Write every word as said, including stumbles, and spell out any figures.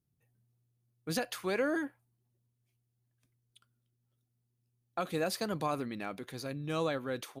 Was that Twitter? Okay, that's going to bother me now because I know I read tw-